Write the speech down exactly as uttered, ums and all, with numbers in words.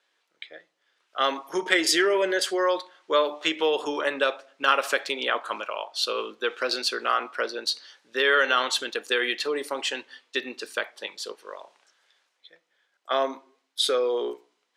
Okay. Um, who pays zero in this world? Well, people who end up not affecting the outcome at all. So their presence or non-presence, their announcement of their utility function didn't affect things overall. Okay. Um, so